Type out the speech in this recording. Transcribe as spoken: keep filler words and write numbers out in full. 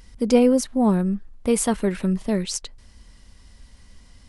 The day was warm, they suffered from thirst.